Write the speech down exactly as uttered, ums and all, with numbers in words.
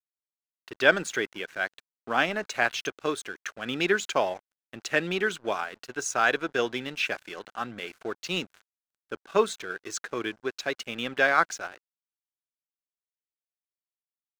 To demonstrate the effect, Ryan attached a poster twenty meters tall and ten meters wide to the side of a building in Sheffield on May fourteenth. The poster is coated with titanium dioxide.